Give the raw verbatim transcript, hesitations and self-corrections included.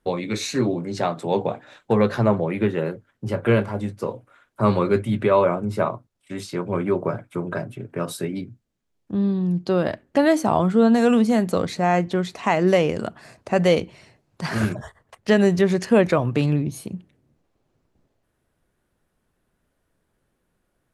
某一个事物你想左拐，或者说看到某一个人你想跟着他去走，看到某一个地标，然后你想直行或者右拐，这种感觉比较随意。嗯，对，跟着小红书的那个路线走实在就是太累了，他得，嗯，真的就是特种兵旅行。